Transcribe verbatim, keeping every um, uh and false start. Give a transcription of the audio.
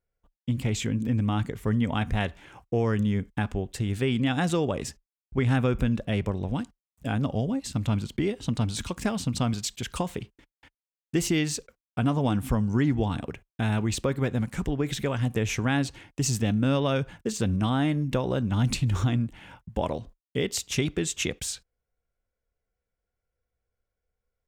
in case you're in the market for a new iPad or a new Apple T V. Now, as always, we have opened a bottle of wine. Uh, not always. Sometimes it's beer. Sometimes it's a cocktail. Sometimes it's just coffee. This is another one from Rewild. Uh, we spoke about them a couple of weeks ago. I had their Shiraz. This is their Merlot. This is a nine dollars and ninety-nine cents bottle. It's cheap as chips.